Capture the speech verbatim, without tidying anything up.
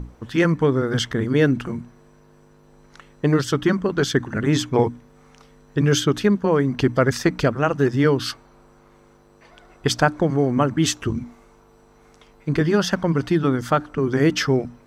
tiempo de descreimiento, en nuestro tiempo de secularismo, en nuestro tiempo en que parece que hablar de Dios está como mal visto, en que Dios se ha convertido de facto, de hecho,